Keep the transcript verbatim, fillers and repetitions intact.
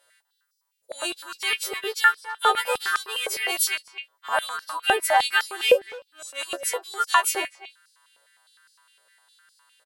ওই ভূতের ছবিটা আমাকে থামিয়ে ছেড়েছে আর অন্ধকার জায়গা বলে মনে হচ্ছে ভূত আছে।